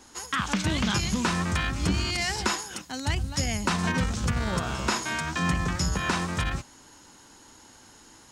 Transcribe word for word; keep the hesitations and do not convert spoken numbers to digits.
I feel my boots. Yeah, I like that. A little more.